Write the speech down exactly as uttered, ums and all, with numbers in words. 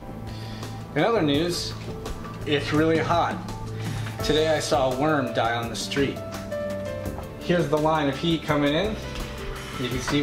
In other news, it's really hot. Today I saw a worm die on the street. Here's the line of heat coming in. You can see